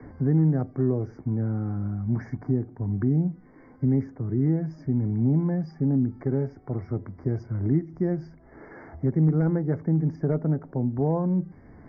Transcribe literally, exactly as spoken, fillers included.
δεν είναι απλώς μια μουσική εκπομπή, είναι ιστορίες, είναι μνήμες, είναι μικρές προσωπικές αλήθειες, γιατί μιλάμε για αυτήν την σειρά των εκπομπών